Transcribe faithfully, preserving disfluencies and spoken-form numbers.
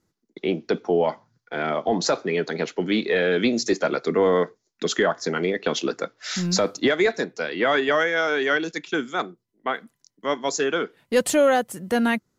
inte på eh, omsättning utan kanske på vi, eh, vinst istället, och då, då ska ju aktierna ner kanske lite. Mm. Så att, jag vet inte, jag, jag, är, jag är lite kluven. Va, vad säger du? Jag tror att den här